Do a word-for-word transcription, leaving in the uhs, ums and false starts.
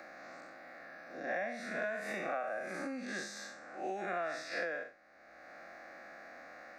Next, I think I just organize it.